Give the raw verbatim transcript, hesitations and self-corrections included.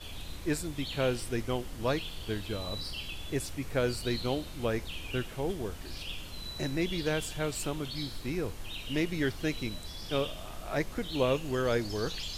isn't because they don't like their jobs, it's because they don't like their coworkers. And maybe that's how some of you feel. Maybe you're thinking, oh, I could love where I work,